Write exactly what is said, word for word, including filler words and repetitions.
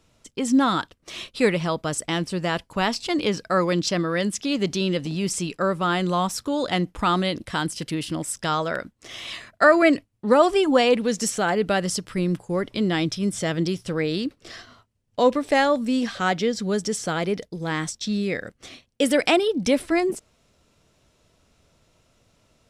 is not. Here to help us answer that question is Erwin Chemerinsky, the Dean of the U C Irvine Law School and prominent constitutional scholar. Erwin, Roe v. Wade was decided by the Supreme Court in nineteen seventy-three. Obergefell v. Hodges was decided last year. Is there any difference